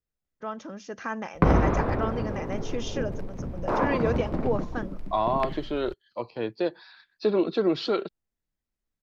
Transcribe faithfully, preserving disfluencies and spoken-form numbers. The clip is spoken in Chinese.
装成是他奶奶，来假装那个奶奶去世了，怎么怎么的，就是有点过分了。哦，就是 OK， 这这种这种设